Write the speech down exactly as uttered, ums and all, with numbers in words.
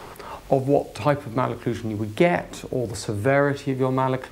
of what type of malocclusion you would get or the severity of your malocclusion.